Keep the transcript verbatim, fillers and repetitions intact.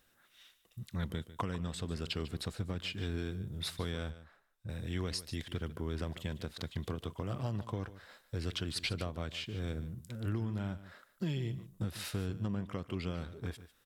jakby kolejne osoby zaczęły wycofywać swoje U S T, które były zamknięte w takim protokole Anchor, zaczęli sprzedawać Lunę, no i w nomenklaturze